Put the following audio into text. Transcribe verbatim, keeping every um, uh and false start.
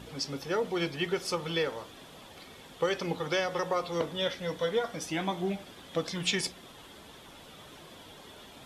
То есть материал будет двигаться влево. Поэтому, когда я обрабатываю внешнюю поверхность, я могу подключить